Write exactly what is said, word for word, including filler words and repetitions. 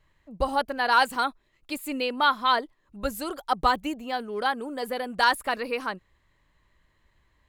ਬਹੁਤ ਨਾਰਾਜ਼ ਹਾਂ ਕੀ ਸਿਨੇਮਾ ਹਾਲ ਬਜ਼ੁਰਗ ਆਬਾਦੀ ਦੀਆਂ ਲੋੜਾਂ ਨੂੰ ਨਜ਼ਰਅੰਦਾਜ਼ ਕਰ ਰਹੇ ਹਨ।